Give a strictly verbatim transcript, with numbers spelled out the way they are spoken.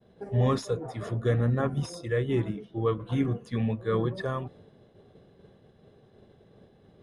Mose ati vugana n Abisirayeli ubabwire uti umugabo cyangwa